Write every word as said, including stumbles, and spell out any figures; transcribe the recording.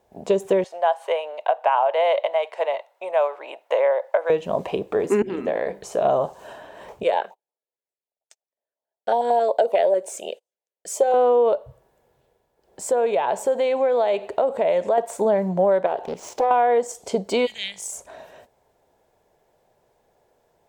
just there's nothing about it, and I couldn't, you know, read their original papers mm-hmm. either. So, yeah. Uh, okay, let's see. So, so yeah, so they were like, okay, let's learn more about the stars. To do this,